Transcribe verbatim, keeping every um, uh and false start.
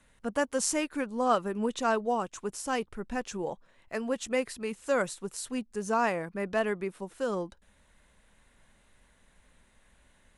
but that the sacred love in which I watch with sight perpetual, and which makes me thirst with sweet desire, may better be fulfilled.